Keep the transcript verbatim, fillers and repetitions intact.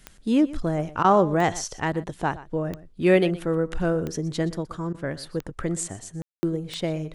You play, I'll rest, added the fat boy, yearning for repose and gentle converse with the princess in the cooling shade.